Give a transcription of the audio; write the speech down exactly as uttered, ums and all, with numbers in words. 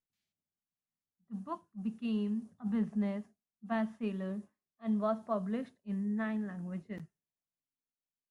The book became a business bestseller and was published in nine languages.